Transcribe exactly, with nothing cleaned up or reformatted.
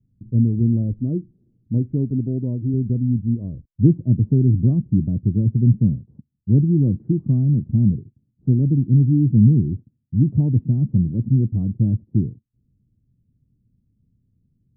and their win last night. Mike Chopin, the Bulldog here, W G R. This episode is brought to you by Progressive Insurance. Whether you love true crime or comedy, celebrity interviews or news, you call the shots on what's in your podcast queue.